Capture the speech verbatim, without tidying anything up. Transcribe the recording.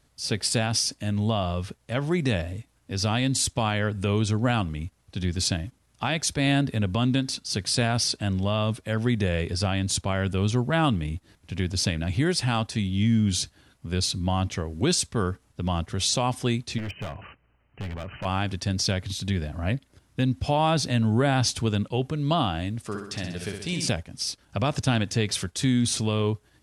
success, and love every day as I inspire those around me to do the same. I expand in abundance, success, and love every day as I inspire those around me to do the same. Now, here's how to use this mantra. Whisper the mantra softly to yourself. Take about five to ten seconds to do that, right? Then pause and rest with an open mind for ten to fifteen seconds, about the time it takes for two slow,